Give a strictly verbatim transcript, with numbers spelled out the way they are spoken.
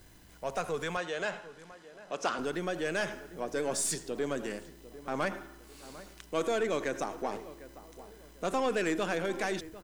我得到啲乜嘢呢？我賺咗啲乜嘢呢？或者我蝕咗啲乜嘢？係咪？我哋都有呢個嘅習慣。但當我哋嚟到係去計